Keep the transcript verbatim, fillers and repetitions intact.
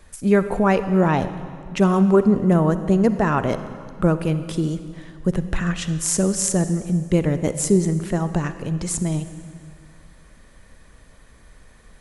You're quite right. John wouldn't know a thing about it, broke in Keith, with a passion so sudden and bitter that Susan fell back in dismay.